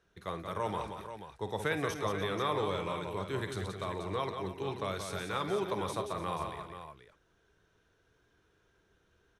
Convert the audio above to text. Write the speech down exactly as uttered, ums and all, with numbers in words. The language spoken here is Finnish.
kanta romahti. Koko Fennoskandian alueella oli tuhatyhdeksänsataaluvun alkuun tultaessa enää muutama sata naalia.